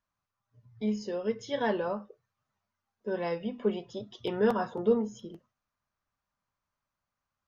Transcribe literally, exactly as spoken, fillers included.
Il se retire alors de la vie politique et meurt à son domicile.